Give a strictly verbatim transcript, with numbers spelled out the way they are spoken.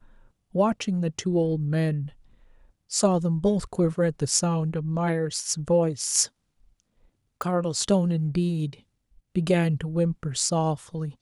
watching the two old men, saw them both quiver at the sound of Myers's voice. Cardlestone, indeed, began to whimper softly.